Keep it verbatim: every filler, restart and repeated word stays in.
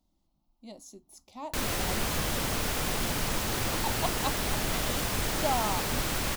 Yes, it's cat. Stop.